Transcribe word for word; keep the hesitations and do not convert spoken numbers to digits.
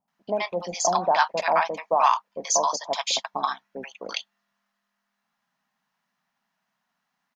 met with his own doctor Arthur Brock is also touched upon briefly.